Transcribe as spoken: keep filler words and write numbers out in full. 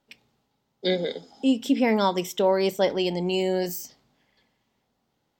Mm-hmm. You keep hearing all these stories lately in the news.